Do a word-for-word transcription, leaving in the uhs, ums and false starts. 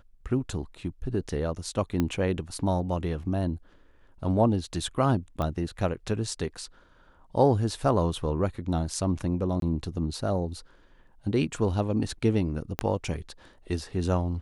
brutal cupidity are the stock-in-trade of a small body of men, and one is described by these characteristics, all his fellows will recognize something belonging to themselves, and each will have a misgiving that the portrait is his own.